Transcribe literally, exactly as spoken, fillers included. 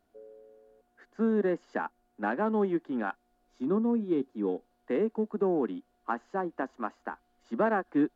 普通列車長野行きが篠ノ井駅を定刻通り発車いたしました。しばらく